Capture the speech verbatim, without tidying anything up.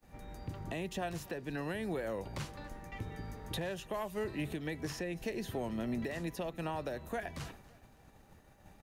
ain't trying to step in the ring with Errol. Terrence Crawford, you can make the same case for him. I mean, Danny talking all that crap.